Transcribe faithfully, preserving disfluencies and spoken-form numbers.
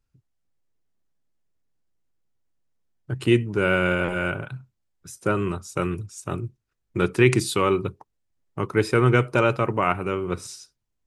اكيد. آه، استنى استنى استنى، ده تريكي السؤال ده. هو كريستيانو جاب تلات اربع اهداف بس.